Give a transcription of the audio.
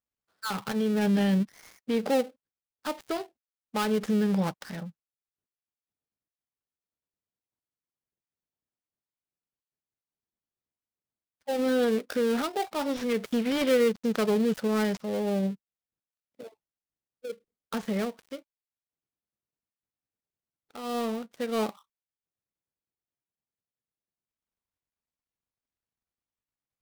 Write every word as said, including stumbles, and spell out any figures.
아 아니면은 미국 팝송 많이 듣는 것 같아요. 저는 그 한국 가수 중에 비비를 진짜 너무 좋아해서 그 아세요 혹시? 아 제가